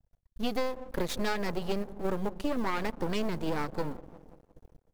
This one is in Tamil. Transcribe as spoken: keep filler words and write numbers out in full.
இது கிருஷ்ணா நதியின் ஒரு முக்கியமான துணை நதியாகும்.